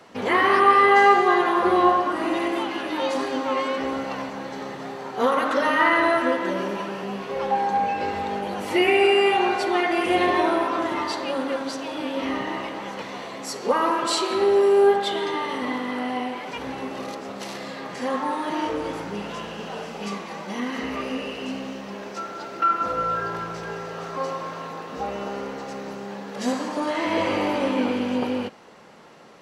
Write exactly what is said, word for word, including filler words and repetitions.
Come away.